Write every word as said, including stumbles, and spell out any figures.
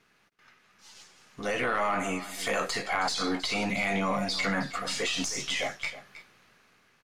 Later on, he failed to pass a routine annual instrument proficiency check.